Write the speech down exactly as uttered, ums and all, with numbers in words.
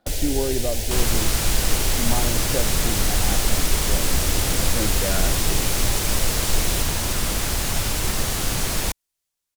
Too worried about Georgia's minus seventeen and a half. I think uh,